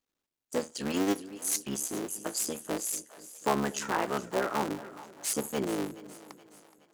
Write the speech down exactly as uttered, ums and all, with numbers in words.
The three species of cichlids form a tribe of their own, Ciphininae.